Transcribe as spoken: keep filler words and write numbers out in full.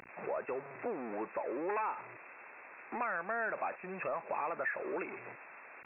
我就不走了。慢慢的把军权划拉到手里。